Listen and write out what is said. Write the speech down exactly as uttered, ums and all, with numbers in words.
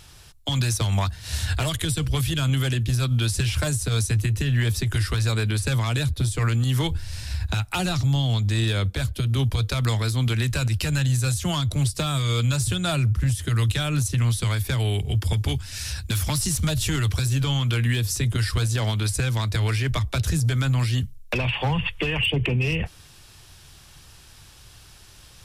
en décembre. Alors que se profile un nouvel épisode de sécheresse cet été, l'U F C Que Choisir des Deux-Sèvres alerte sur le niveau alarmant des pertes d'eau potable en raison de l'état des canalisations. Un constat national plus que local si l'on se réfère aux, aux propos de Francis Mathieu, le président de l'U F C Que Choisir en Deux-Sèvres, interrogé par Patrice Bémanangi. La France perd chaque année